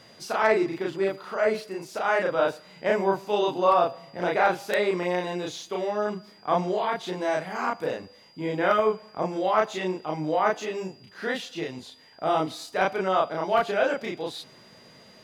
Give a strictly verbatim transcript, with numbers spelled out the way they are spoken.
Society, because we have Christ inside of us and we're full of love. And I gotta say, man, in this storm, I'm watching that happen. You know, I'm watching, I'm watching Christians um, stepping up, and I'm watching other people